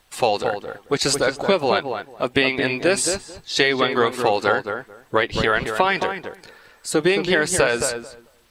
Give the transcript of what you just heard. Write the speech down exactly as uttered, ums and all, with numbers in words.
folder, which is the equivalent of being in this J. Wengrow folder right here in Finder. So being here says